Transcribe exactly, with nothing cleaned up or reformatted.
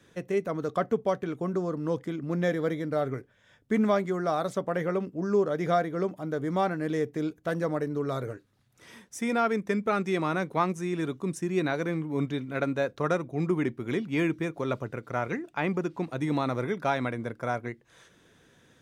தமது கட்டுப்பாட்டில் கொண்டு வரும் நோக்கில் முன்னேறி வருகின்றார்கள். பின்வாங்கியுள்ள அரச படைகளும் உள்ளூர் அதிகாரிகளும் அந்த விமான நிலையத்தில் தஞ்சமடைந்துள்ளார்கள். சீனாவின் தென் பிராந்தியமான குவாங்ஸியில் இருக்கும் சிறிய நகரின் ஒன்றில் நடந்த தொடர் குண்டுவெடிப்புகளில் ஏழு பேர் கொல்லப்பட்டிருக்கிறார்கள். ஐம்பதுக்கும் அதிகமானவர்கள் காயமடைந்திருக்கிறார்கள்.